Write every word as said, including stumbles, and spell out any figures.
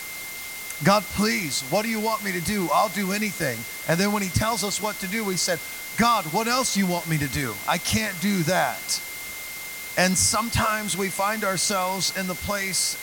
God, please, what do you want me to do? I'll do anything. And then when he tells us what to do, we said, God, what else do you want me to do? I can't do that. And sometimes we find ourselves in the place